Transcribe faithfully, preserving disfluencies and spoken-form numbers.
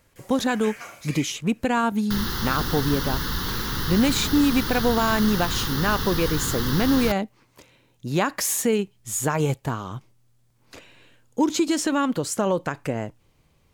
pořadu, když vypráví nápověda. Dnešní vypravování vaší nápovědy se jmenuje Jaksi zajetá. Určitě se vám to stalo také.